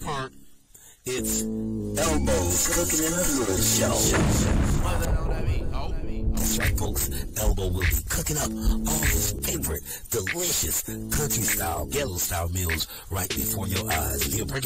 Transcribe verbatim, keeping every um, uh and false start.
pump, it's elbows. Looking in a little show. What the hell that mean? Oh, that's right, folks. Elbow will be cooking up all his favorite, delicious country-style, ghetto-style meals right before your eyes.